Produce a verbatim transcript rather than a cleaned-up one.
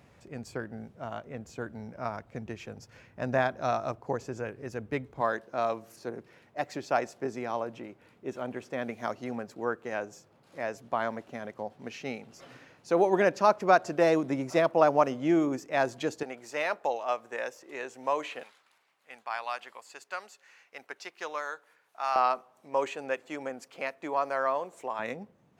in certain uh, in certain uh, conditions, and that, uh, of course, is a is a big part of sort of exercise physiology, is understanding how humans work as as biomechanical machines. So what we're going to talk about today, the example I want to use as just an example of this, is motion in biological systems. In particular, uh, motion that humans can't do on their own, flying.